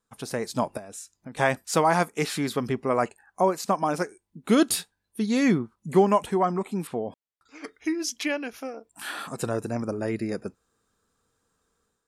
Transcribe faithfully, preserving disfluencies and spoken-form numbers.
have to say it's not theirs. Okay? So I have issues when people are like, oh, it's not mine. It's like, good for you. You're not who I'm looking for. Who's Jennifer? I don't know, the name of the lady at the